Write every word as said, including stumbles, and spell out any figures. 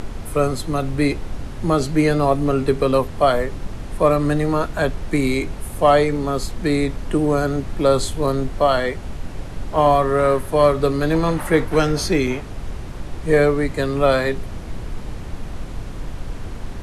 Friends, must be must be an odd multiple of pi. For a minima at p, phi must be two n plus one pi, or uh, for the minimum frequency, here we can write